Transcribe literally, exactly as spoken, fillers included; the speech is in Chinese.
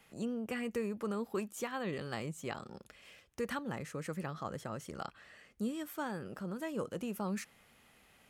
应该对于不能回家的人来讲，对他们来说是非常好的消息了。年夜饭可能在有的地方